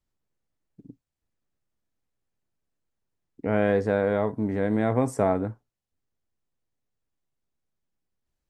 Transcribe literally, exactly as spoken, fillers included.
É, já é, já é meio avançada.